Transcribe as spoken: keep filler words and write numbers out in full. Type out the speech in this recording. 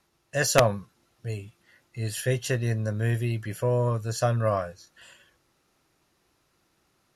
Esomé is featured in the movie "Before the Sunrise".